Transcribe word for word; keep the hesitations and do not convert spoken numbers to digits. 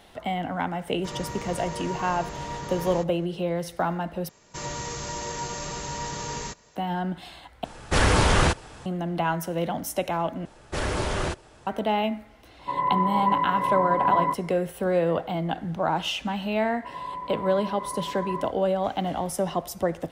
and around my face just because I do have those little baby hairs from my post them and them down so they don't stick out and throughout the day. And then afterward, I like to go through and brush my hair. It really helps distribute the oil, and it also helps break the